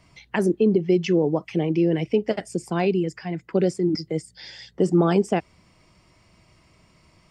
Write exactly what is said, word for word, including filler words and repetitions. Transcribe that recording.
as an individual, what can I do? And I think that society has kind of put us into this, this mindset